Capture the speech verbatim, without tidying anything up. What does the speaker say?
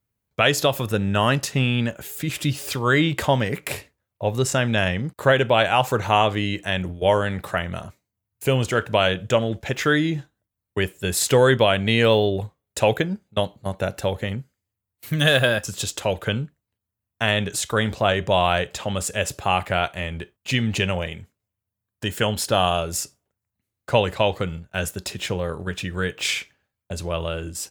based off of the nineteen fifty-three comic of the same name, created by Alfred Harvey and Warren Kramer. The film was directed by Donald Petrie, with the story by Neil Tolkien, not not that Tolkien. It's just Tolkien. And screenplay by Thomas S. Parker and Jim Genuine. The film stars Macaulay Culkin as the titular Richie Rich, as well as